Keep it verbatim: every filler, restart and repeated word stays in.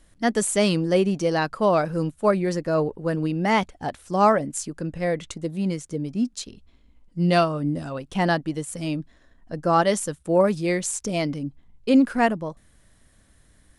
Not the same Lady Delacour whom four years ago when we met at Florence you compared to the Venus de Medici. No, no, it cannot be the same. A goddess of four years standing. Incredible.